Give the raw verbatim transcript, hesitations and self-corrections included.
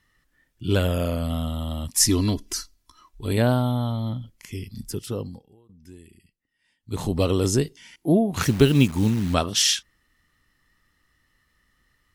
לציונות. הוא היה כניצוץ שואה מאוד מחובר לזה. הוא חיבר ניגון מרש,